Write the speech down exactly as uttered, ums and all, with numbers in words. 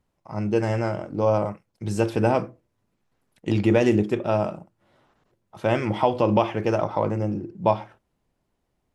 عندنا هنا اللي هو بالذات في دهب، الجبال اللي بتبقى فاهم محاوطة البحر كده أو حوالين البحر.